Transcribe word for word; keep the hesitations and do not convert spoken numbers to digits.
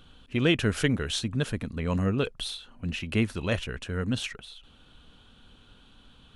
He laid her finger significantly on her lips when she gave the letter to her mistress.